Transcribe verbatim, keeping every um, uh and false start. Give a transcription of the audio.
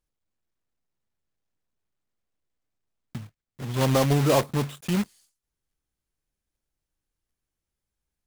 O zaman ben bunu bir aklımda tutayım.